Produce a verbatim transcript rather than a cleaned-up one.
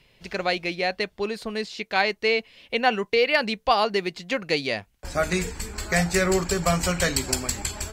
करवाई गई है ते पुलिस हुण इस शिकायत ते इन्हां लुटेरियां दी भाल दे विच जुट गई है। साडी कैंचे रोड ते बांसल टेलीकॉम है जी।